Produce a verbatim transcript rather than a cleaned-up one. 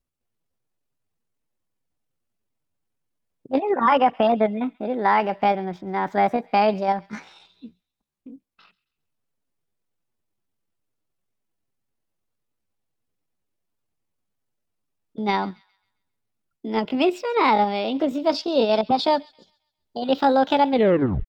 Ele larga a pedra, né? Ele larga a pedra no, na floresta e perde ela. Não, não que mencionaram. É, inclusive, acho que era até achou, ele falou que era melhor.